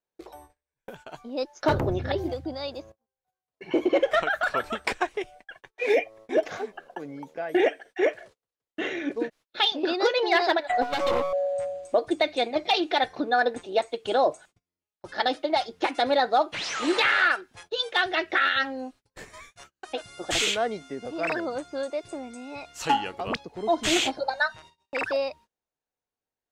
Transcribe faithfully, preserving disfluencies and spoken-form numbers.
え、かっこにかいひどくないですか？かっこにかいかっこにかいはい、ここで皆様にお知らせです。僕たちは仲いいからこんな悪口やってるけど、他の人には言っちゃダメだぞ。いいじゃん、キンカンガカン。はい、ここだけ。何っていうか分かんない。放送ですよね。最悪だ。あ、もっと殺す。お、そうだな。先生。